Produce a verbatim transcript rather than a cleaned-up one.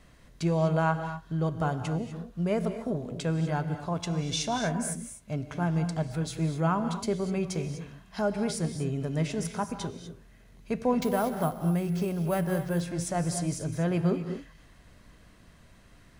Diola Lord Banjo made the call during the Agricultural Insurance and Climate Advisory Roundtable meeting held recently in the nation's capital. He pointed out that making weather advisory services available